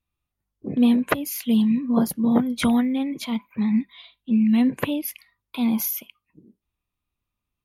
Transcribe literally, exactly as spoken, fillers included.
Memphis Slim was born John N. Chapman in Memphis, Tennessee.